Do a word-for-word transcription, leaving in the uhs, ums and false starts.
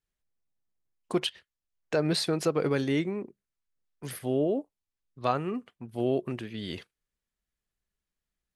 Gut, da müssen wir uns aber überlegen, wo, wann, wo und wie.